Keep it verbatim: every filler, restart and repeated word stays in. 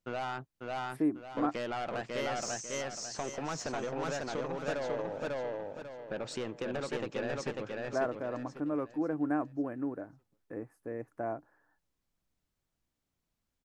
Da, da, sí, da, porque la verdad, porque es, que la verdad es que es, son como escenarios muy absurdos, pero, pero, pero, pero sí entiendes lo que te quiere decir. Te quiere decir claro, claro, más que una locura es una buenura. Este, está